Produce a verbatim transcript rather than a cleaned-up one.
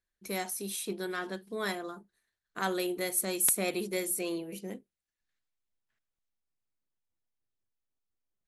ter assistido nada com ela, além dessas séries, desenhos, né?